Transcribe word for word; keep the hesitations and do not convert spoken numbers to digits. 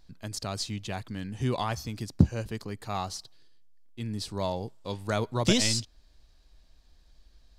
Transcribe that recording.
and stars Hugh Jackman, who I think is perfectly cast in this role of Ra- Robert Angel.